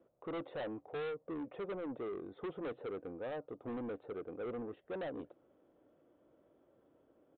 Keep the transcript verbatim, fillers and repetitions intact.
그렇지 않고 또 최근에 이제 소수 매체라든가 또 독립 매체라든가 이런 것이 꽤 많이